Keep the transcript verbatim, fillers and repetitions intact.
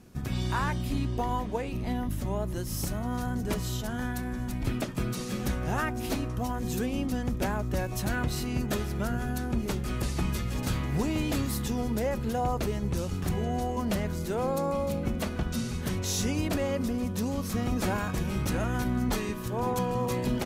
I keep on waiting for the sun to shine. I keep on dreaming about that time she was mine, yeah. We used to make love in the pool next door. She made me do things I ain't done before.